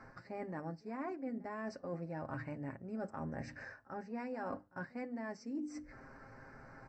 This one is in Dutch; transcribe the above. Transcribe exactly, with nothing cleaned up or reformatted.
agenda. Want jij bent baas over jouw agenda, niemand anders. Als jij jouw agenda ziet,